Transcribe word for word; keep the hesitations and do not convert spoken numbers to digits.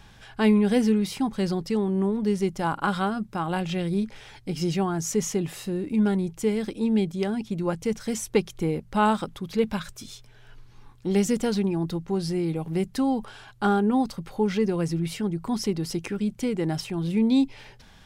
à une résolution présentée au nom des États arabes par l'Algérie, exigeant un cessez-le-feu humanitaire immédiat qui doit être respecté par toutes les parties. Les États-Unis ont opposé leur veto à un autre projet de résolution du Conseil de sécurité des Nations unies